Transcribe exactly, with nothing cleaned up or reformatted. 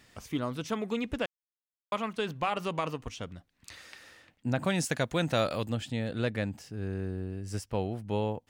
A z chwilą, to czemu go nie pytać? Uważam, że to jest bardzo, bardzo potrzebne. Na koniec taka puenta odnośnie legend yy, zespołów, bo